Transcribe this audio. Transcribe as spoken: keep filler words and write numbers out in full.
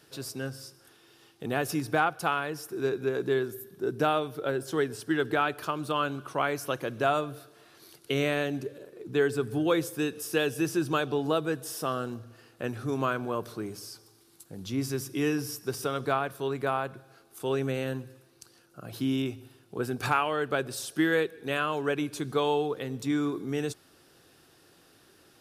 righteousness. And as he's baptized, the, the, there's the dove, uh, sorry, the Spirit of God comes on Christ like a dove. And there's a voice that says, "This is my beloved Son, in whom I am well pleased." And Jesus is the Son of God, fully God, fully man. Uh, he was empowered by the Spirit, now ready to go and do ministry.